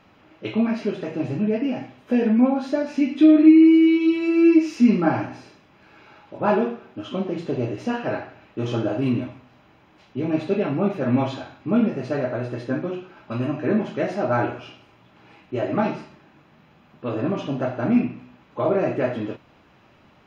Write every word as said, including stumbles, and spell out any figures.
E con as ilustracións de Nuria Díaz, fermosas e chulísimas. O Valo nos conta a historia de Sáhara e o soldadiño. E é unha historia moi fermosa, moi necesaria para estes tempos onde non queremos que haxa valos. E ademais, poderemos contar tamén coa obra de teatro